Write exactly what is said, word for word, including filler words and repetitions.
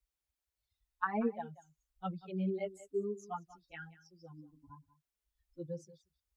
All das habe ich in den letzten zwanzig Jahren zusammengebracht, sodass ich